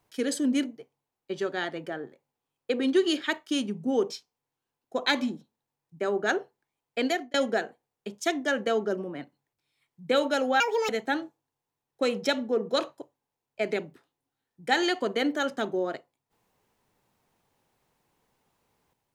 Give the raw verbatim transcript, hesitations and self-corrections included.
resudirde e jogade galle e ɓe jogi hakkeji gooti ko adi dewgal e nder dewgal e caggal dewgal mumen dewgal waawide tan koye jabgol gorko e debbo galle ko dental tagore